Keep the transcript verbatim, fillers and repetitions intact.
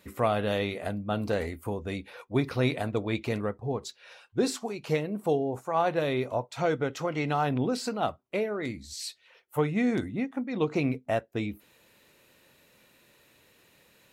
Friday and Monday for the weekly and the weekend reports. This weekend for Friday, October twenty-ninth, listen up, Aries. For you, you can be looking at the